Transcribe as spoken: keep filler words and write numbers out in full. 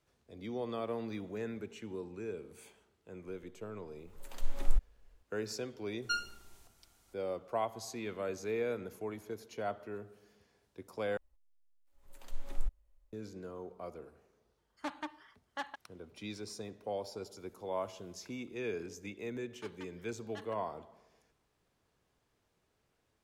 And you will not only win, but you will live and live eternally. Very simply, the prophecy of Isaiah in the forty-fifth chapter declares there is no other. And of Jesus, Saint Paul says to the Colossians, he is the image of the invisible God,